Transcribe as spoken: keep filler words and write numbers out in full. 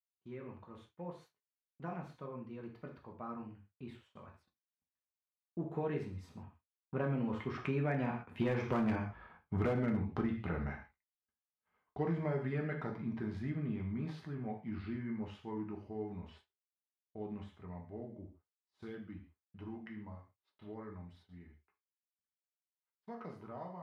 i evo kroz post danas s tobom dijeli tvrtko Barun Isusovac. U korizmi smo, vremenu osluškivanja, vježbanja, vremenu pripreme. Korizma je vrijeme kad intenzivnije mislimo i živimo svoju duhovnost, odnos prema Bogu, sebi, drugima, stvorenom svijetu. Svaka zdrava